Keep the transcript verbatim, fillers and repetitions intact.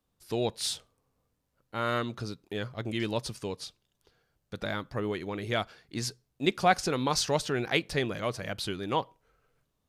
Thoughts. Um, because yeah, I can give you lots of thoughts, but they aren't probably what you want to hear. Is Nick Claxton a must roster in an eight-team league? I would say absolutely not.